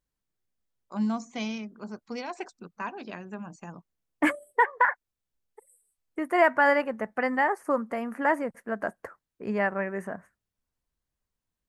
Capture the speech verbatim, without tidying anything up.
O no sé, o sea, pudieras explotar o ya es demasiado. Sí estaría padre que te prendas, fum, te inflas y explotas tú. Y ya regresas.